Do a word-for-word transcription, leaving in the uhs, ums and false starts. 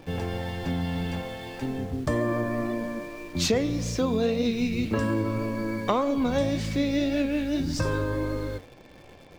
Chase away all my fears.